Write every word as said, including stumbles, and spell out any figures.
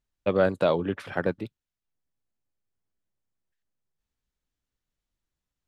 تابع انت او ليك في الحاجات دي؟